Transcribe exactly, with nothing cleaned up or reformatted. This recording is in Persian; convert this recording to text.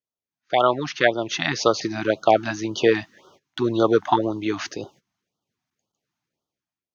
فراموش کردم چه احساسی داره قبل از اینکه دنیا به پامون بیفته.